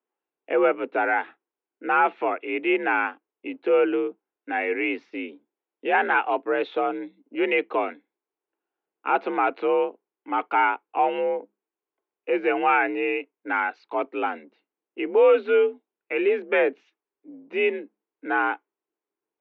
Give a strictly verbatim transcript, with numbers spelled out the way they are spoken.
ewepụtara n'afọ iri na itoolu na iri isii, ya na Operation Unicorn, atụmatụ maka ọnwụ eze nwanyị na Scotland. Igbe ozu Elizabeth dị na